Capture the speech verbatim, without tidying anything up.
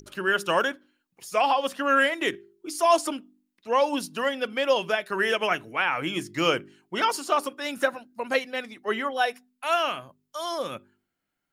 career started. We saw how his career ended. We saw some throws during the middle of that career that were like, wow, he is good. We also saw some things that from, from Peyton Manning where you're like, uh, uh.